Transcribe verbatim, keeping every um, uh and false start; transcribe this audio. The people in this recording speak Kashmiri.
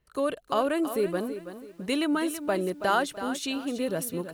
کوٚر اورنگزیبن دِلہِ منٛز پننہِ تاج پوٗشی ہٕنٛدِ رسمُک